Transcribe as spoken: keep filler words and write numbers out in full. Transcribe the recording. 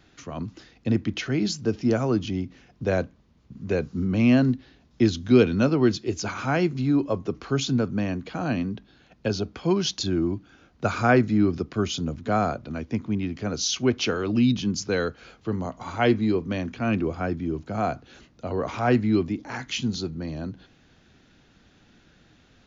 from, and it betrays the theology that that man is good. In other words, it's a high view of the person of mankind as opposed to the high view of the person of God. And I think we need to kind of switch our allegiance there from a high view of mankind to a high view of God, or a high view of the actions of man